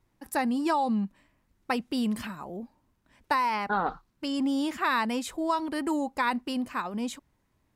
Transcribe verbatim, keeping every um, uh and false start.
จะนิยมไปปีนเขาแต่ปีนี้ค่ะในช่วงฤดูการปีนเขาในช่วง